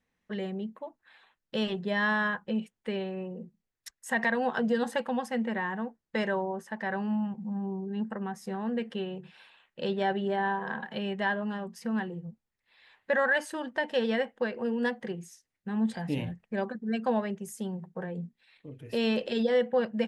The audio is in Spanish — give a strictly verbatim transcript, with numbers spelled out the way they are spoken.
polémico. Ella, este, sacaron, yo no sé cómo se enteraron, pero sacaron un- una información de que ella había eh, dado en adopción al hijo. Pero resulta que ella después, una actriz, una muchacha, Sí, creo que tiene como veinticinco por ahí. pobrecito. Eh, ella después,